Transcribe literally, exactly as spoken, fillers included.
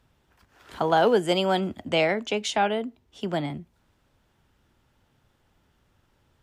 "Hello, is anyone there?" Jake shouted. He went in.